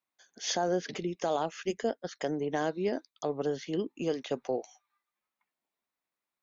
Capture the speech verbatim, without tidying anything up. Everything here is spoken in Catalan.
S'ha descrit a l'Àfrica, Escandinàvia, el Brasil i el Japó.